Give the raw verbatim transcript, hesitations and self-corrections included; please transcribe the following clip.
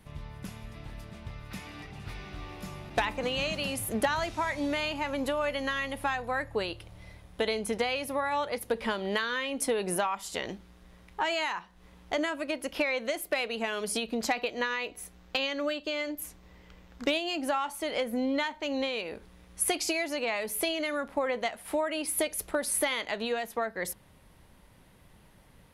Back in the eighties, Dolly Parton may have enjoyed a nine to five work week, but in today's world, it's become nine to exhaustion. Oh yeah, and don't forget to carry this baby home so you can check it nights and weekends. Being exhausted is nothing new. Six years ago, C N N reported that forty-six percent of U S workers